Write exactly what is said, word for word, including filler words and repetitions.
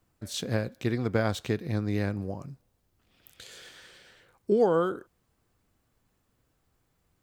at getting the basket and the N one. Or